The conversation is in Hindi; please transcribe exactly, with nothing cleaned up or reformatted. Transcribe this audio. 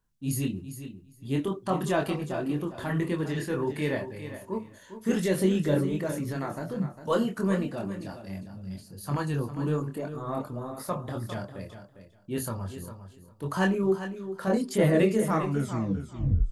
इजीली। ये तो तब जाके निकाल, ये तो ठंड के वजह से रोके रहते हैं उसको। फिर जैसे ही गर्मी का सीजन आता है तो बल्क में निकालने जाते हैं, समझ रहे हो, पूरे उनके आंख वाँख सब ढक जाते हैं, ये समझ लो। तो खाली वो खाली खाली चेहरे के सामने